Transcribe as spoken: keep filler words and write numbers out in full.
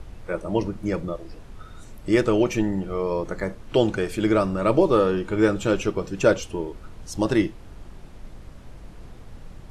а может быть не обнаружил. И это очень э, такая тонкая филигранная работа. И когда я начинаю человеку отвечать, что смотри,